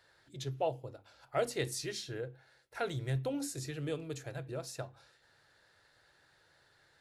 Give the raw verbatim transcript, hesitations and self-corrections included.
一直爆火的。而且其实它里面东西其实没有那么全，它比较小。